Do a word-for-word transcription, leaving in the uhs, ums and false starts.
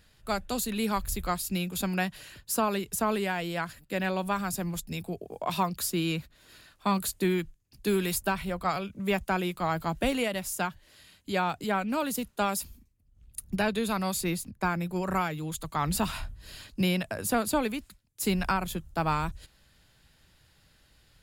tosi lihaksikas, niin kuin semmoinen sali, salijäijä, kenellä on vähän semmoista niin kuin hanksia, hankstyylistä, joka viettää liikaa aikaa peli edessä. Ja, ja ne oli sitten taas, täytyy sanoa siis tämä niin kuin raajuustokansa, niin se, se oli vitsin ärsyttävää.